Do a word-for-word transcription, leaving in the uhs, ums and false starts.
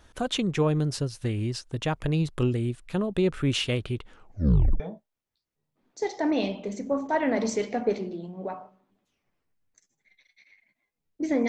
Such enjoyments as these, the Japanese believe, cannot be appreciated. Certamente, si può fare una ricerca per lingua. Bisogna